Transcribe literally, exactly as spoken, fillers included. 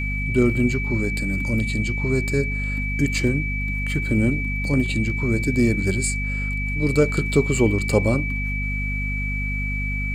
dördüncü kuvvetinin on ikinci kuvveti, üçün küpünün on ikinci kuvveti diyebiliriz. Burada kırk dokuz olur taban.